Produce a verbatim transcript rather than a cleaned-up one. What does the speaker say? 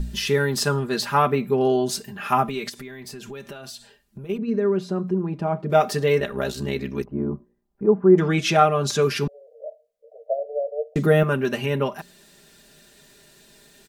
sharing some of his hobby goals and hobby experiences with us. Maybe there was something we talked about today that resonated with you. Feel free to reach out on social media. Instagram under the handle